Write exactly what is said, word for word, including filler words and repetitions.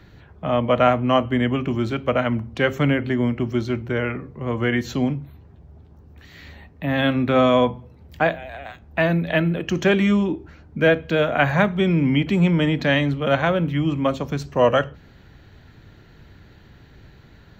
uh, but I have not been able to visit, but I am definitely going to visit there uh, very soon. And uh, I and and to tell you that uh, I have been meeting him many times, but I haven't used much of his product.